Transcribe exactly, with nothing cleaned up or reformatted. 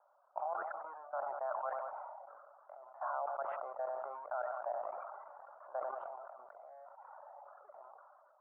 all the computers on your network and how much data they are sending, so that you can compare